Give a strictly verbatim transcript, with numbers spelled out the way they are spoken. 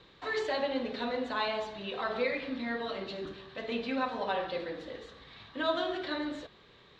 Number seven in the Cummins I S B are very comparable engines, but they do have a lot of differences. And although the Cummins